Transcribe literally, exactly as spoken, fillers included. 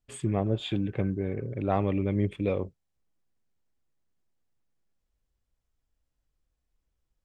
بس ما عملش اللي كان بي... اللي عمله لامين في الاول.